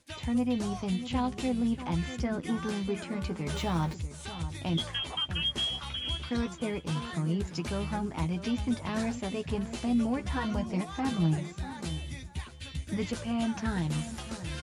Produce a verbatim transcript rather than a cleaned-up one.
maternity leave and childcare leave and still easily return to their jobs, and encourage their employees to go home at a decent hour so they can spend more time with their families. The Japan Times.